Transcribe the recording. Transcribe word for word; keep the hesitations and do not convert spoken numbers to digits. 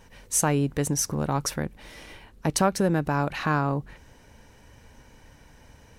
Said Business School at Oxford. I talked to them about how